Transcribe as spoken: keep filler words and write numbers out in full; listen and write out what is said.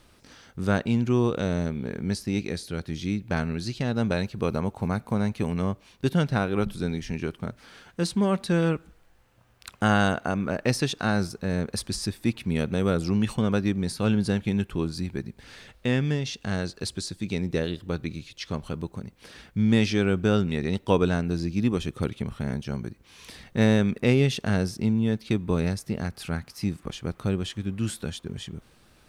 و این رو مثل یک استراتژی برنامه‌ریزی کردن برای اینکه به آدما کمک کنن که اونا بتونن تغییرات تو زندگیشون ایجاد کنن. اسمارتر اسش از اسپسیفیک میاد، من باید از رو میخونم بعد یه مثال میزنم که اینو توضیح بدیم. امش از اسپسیفیک یعنی دقیق باید بگی که چیکار میخوای بکنی. میجربل میاد یعنی قابل اندازه‌گیری باشه کاری که میخوای انجام بدی. ایش از این میاد که بایستی اترکتیو باشه، باید کاری باشه که تو دوست داشته باشی.